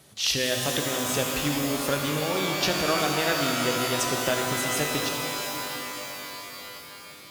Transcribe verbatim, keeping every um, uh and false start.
c'è il fatto che non sia più fra di noi, c'è però la meraviglia di riascoltare questi sette